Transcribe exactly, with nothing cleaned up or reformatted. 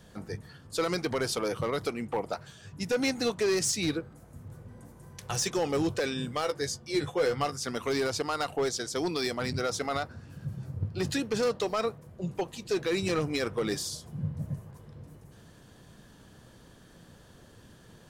Solamente por eso lo dejo, el resto no importa. Y también tengo que decir, así como me gusta el martes y el jueves, martes el mejor día de la semana, jueves el segundo día más lindo de la semana, le estoy empezando a tomar un poquito de cariño a los miércoles.